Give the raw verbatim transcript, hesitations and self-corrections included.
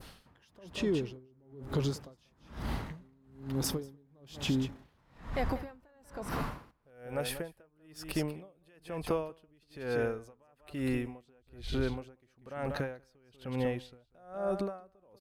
kształciły, żeby mogły wykorzystać swoje umiejętności. Ja kupiłam teleskop. Na święta bliskim, no, dzieciom to oczywiście zabawki, może jakieś, może jakieś ubranka, jak są jeszcze mniejsze, a dla